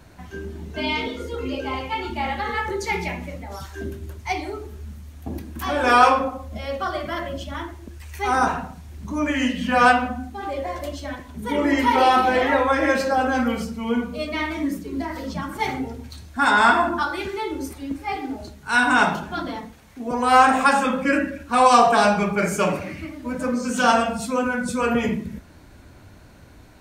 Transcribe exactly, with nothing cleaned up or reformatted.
Bayani zuu lێکارەکانی کارەبا هاتوون چاکیان کردەوە. ئەلو هەلو بەڵێ بابێکیان گوڵی گیان بەڵێ بابێکیان گوڵی بابەی ئەوە هێشتا نەنووسون ئێ نانەنووسین بابێکیان فەرموون ها ئەڵێم نەنووسین فەرموون ئاها بەڵێ وەڵام حەزم کرد هەواڵتان بپرسم وتم بزانم چۆنن چۆنین